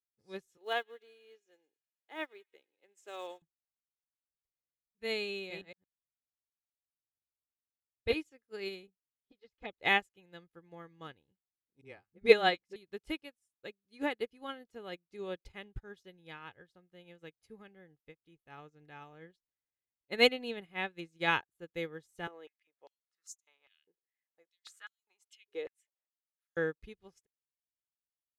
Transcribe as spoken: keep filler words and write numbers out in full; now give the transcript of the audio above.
with celebrities and everything. And so they basically, he just kept asking them for more money. Yeah. It'd be like, so the tickets, like, you had, if you wanted to, like, do a ten-person yacht or something, it was like two hundred fifty thousand dollars. And they didn't even have these yachts that they were selling people to stay on. Like, they're selling these tickets for people staying